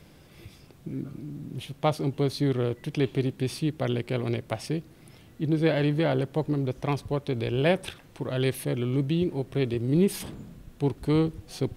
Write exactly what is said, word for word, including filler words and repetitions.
Je passe un peu sur euh, toutes les péripéties par lesquelles on est passé. Il nous est arrivé à l'époque même de transporter des lettres pour aller faire le lobbying auprès des ministres pour que ce